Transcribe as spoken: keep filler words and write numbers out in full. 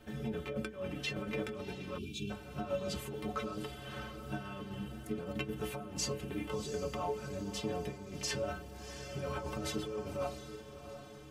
you know, get a bit on each other, get a bit on the religion uh, as a football club. Um, you know, give the fans something to be positive about, and you know, they need to, you know, help us as well with that.